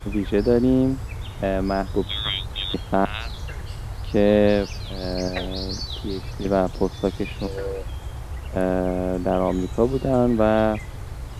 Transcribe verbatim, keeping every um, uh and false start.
ویژه داریم محبوب که پی اچ دی و پستاکشون در آمریکا بودن و